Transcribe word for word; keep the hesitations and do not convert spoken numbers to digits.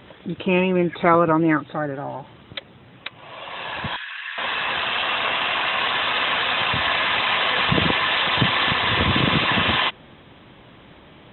You can't even tell it on the outside at all.